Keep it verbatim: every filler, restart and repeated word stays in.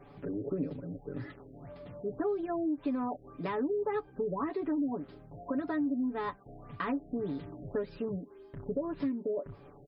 というふうに思いますよね。伊藤洋一のラウンドアップワールドモール。この番組は アイティー、都心、不動産で